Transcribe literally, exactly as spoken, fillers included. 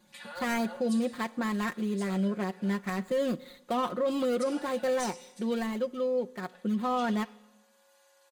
ใช่ภูมิพัฒน์มานะลีลานุรัตน์นะคะซึ่งก็ร่วมมือร่วมใจกันแหละดูแลลูกๆกับคุณพ่อนะ